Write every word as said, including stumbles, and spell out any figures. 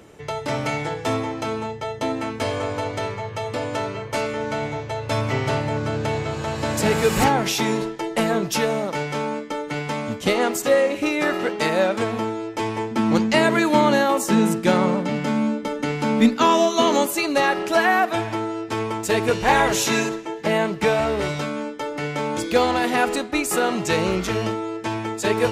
Take a parachute and jump. You can't stay here forever when everyone else is gone. Being all alone won't seem that clever. Take a parachute and go. There's gonna have to be some danger. Take a